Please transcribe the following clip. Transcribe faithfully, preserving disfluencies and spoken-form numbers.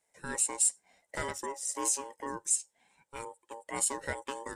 horses, colorful Swiss globes, and impressive hunting